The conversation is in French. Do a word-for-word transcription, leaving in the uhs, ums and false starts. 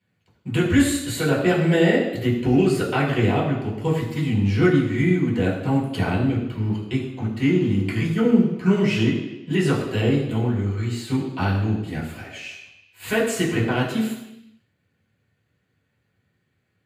De plus, cela permet des pauses agréables pour profiter d'une jolie vue ou d'un temps calme pour écouter les grillons ou plonger les orteils dans le ruisseau à l'eau bien fraîche. Faites ces préparatifs